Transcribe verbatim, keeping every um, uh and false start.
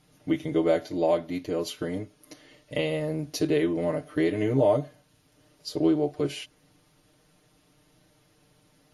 we can go back to the log details screen, and today we want to create a new log. So we will push